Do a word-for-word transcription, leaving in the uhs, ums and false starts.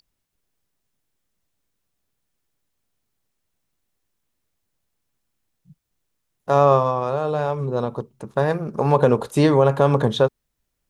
اه لا لا يا عم، ده انا كنت فاهم، هما كانوا كتير وانا كمان ما كانش